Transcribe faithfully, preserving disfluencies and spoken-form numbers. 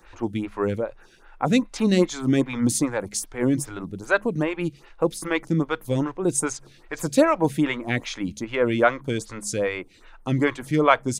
it will be forever. I think teenagers are maybe missing that experience a little bit. Is that what maybe helps make them a bit vulnerable? It's this, it's a terrible feeling, actually, to hear a young person say, I'm going to feel like this